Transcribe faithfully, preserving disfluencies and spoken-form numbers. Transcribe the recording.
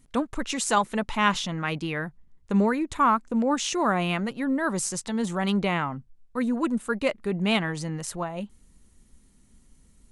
Don't put yourself in a passion, my dear. The more you talk, the more sure I am that your nervous system is running down, or you wouldn't forget good manners in this way.